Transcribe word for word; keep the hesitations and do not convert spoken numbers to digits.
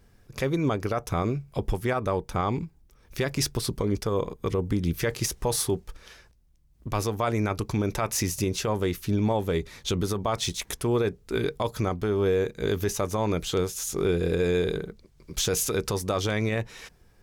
Kevin McGrattan opowiadał tam, w jaki sposób oni to robili, w jaki sposób bazowali na dokumentacji zdjęciowej, filmowej, żeby zobaczyć, które y, okna były wysadzone przez, y, przez to zdarzenie.